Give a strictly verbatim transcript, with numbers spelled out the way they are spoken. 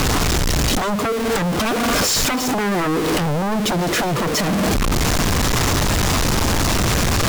Uncle and Aunt Strathmore Road and moved to the Tree Hotel.